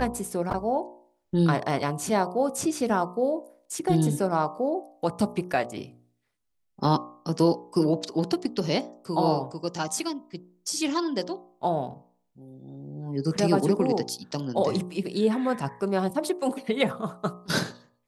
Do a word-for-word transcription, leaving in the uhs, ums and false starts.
시간 칫솔하고 아, 음. 아, 양치하고 치실하고 시간 음. 칫솔하고 워터픽까지. 아, 너 그 워터픽도 해? 그거 어, 그거 다 치간 그 치실 하는데도? 어. 어, 너 되게 오래 걸리겠다, 그래가지고 이 어, 이, 닦는데. 이, 이 한 번 닦으면 한 삼십 분 걸려.